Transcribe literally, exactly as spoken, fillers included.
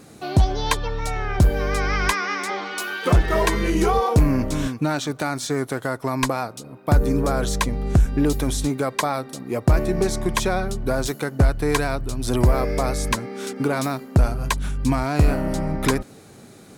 Только у нее. mm, Наши танцы это как ламбада под январским лютым снегопадом. Я по тебе скучаю, даже когда ты рядом. Взрывоопасная граната моя клетка.